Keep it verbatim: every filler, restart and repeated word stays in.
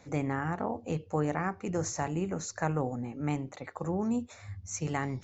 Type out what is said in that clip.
denaro e poi rapido salì lo scalone, mentre Cruni si lanciò